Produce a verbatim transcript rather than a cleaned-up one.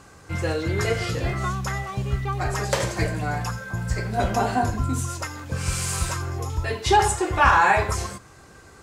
Delicious. Right, so let's just take them out. I'll take them out of my hands. They're just about